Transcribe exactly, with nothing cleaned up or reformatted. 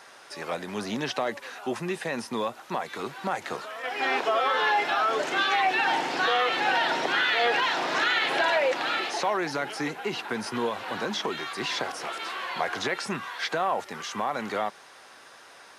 Als ihre Limousine steigt, rufen die Fans nur Michael, Michael. Sorry, sagt sie, ich bin's nur und entschuldigt sich scherzhaft. Michael Jackson, starr auf dem schmalen Grat.